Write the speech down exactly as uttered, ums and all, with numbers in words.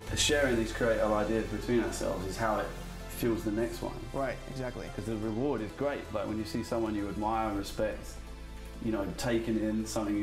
Sharing these creative ideas between ourselves is how it fuels the next one. Right, exactly. Because the reward is great. Like when you see someone you admire and respect, you know, taking in something